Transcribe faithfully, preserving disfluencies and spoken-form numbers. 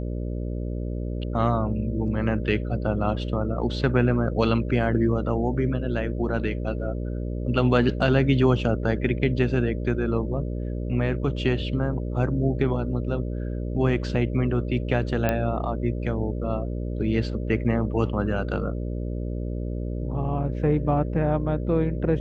हाँ वो मैंने देखा था लास्ट वाला। उससे पहले मैं ओलंपियाड भी हुआ था, वो भी मैंने लाइव पूरा देखा था। मतलब वज- अलग ही जोश आता है, क्रिकेट जैसे देखते थे लोग बाग। मेरे को चेस में हर मूव के बाद मतलब वो एक्साइटमेंट होती है, क्या चलाया आगे क्या होगा। तो ये सब देखने में बहुत मजा आता था। हाँ सही बात है, मैं तो इंटरेस्ट